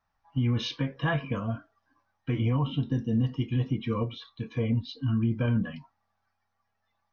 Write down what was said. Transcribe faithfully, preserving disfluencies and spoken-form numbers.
He was spectacular, but he also did the nitty-gritty jobs of defence and rebounding.